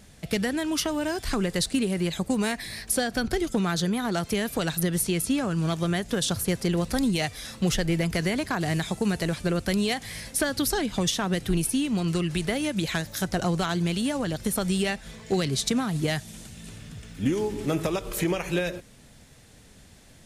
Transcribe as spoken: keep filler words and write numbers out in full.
أكد أن المشاورات حول تشكيل هذه الحكومة ستنطلق مع جميع الأطياف والأحزاب السياسية والمنظمات والشخصيات الوطنية، مشددا كذلك على أن حكومة الوحدة الوطنية ستصارح الشعب التونسي منذ البداية بحقيقة الأوضاع المالية والاقتصادية والاجتماعية. اليوم ننطلق في مرحلة